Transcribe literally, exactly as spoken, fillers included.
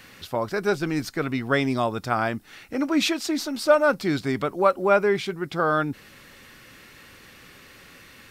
folks. That doesn't mean it's going to be raining all the time. And we should see some sun on Tuesday, but what weather should return